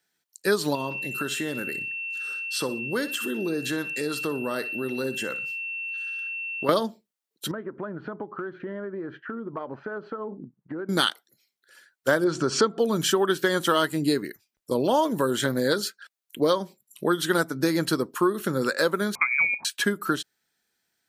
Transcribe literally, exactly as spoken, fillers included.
Islam and Christianity. So which religion is the right religion? Well, to make it plain and simple, Christianity is true. The Bible says so. Good night. That is the simple and shortest answer I can give you. The long version is, well, we're just going to have to dig into the proof and the evidence to Christianity.